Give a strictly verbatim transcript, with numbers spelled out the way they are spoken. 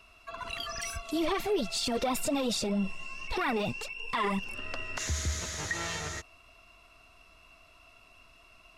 You have reached your destination, Planet Earth.